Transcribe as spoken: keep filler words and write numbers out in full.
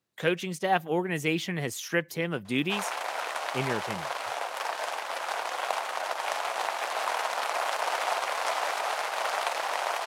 coaching staff, organization has stripped him of duties, in your opinion?